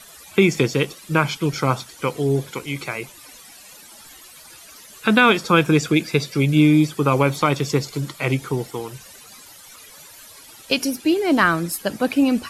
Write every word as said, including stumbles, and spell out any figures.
please visit national trust dot org dot U K. And now it's time for this week's history news with our website assistant Eddie Cawthorne. It has been announced that Buckingham